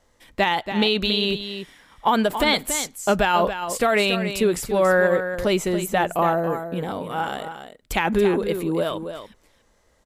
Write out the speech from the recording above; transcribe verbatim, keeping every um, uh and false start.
that, that may be on the, on fence, the fence about, about starting, starting to explore, to explore places, places that, that are, you know, uh, taboo, taboo, if you will. If you will.